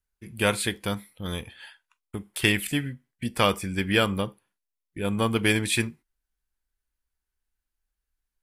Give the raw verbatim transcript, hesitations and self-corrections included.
Gerçekten hani çok keyifli bir, bir tatilde bir yandan. Bir yandan da benim için